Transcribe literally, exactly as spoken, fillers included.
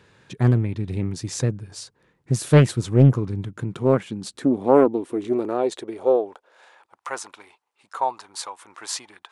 animated him as he said this. His face was wrinkled into contortions too horrible for human eyes to behold, but presently he calmed himself and proceeded.